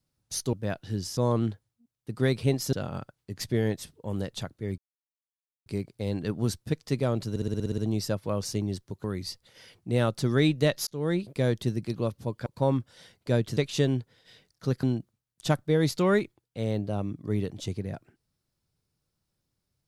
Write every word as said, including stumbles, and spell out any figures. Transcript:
story about his on the Greg Henson uh, experience on that Chuck Berry gig, and it was picked to go into the, the, the New South Wales Seniors Book Series. Now, to read that story, go to the gig life podcast dot com, go to the section, click on Chuck Berry story, and um, read it and check it out.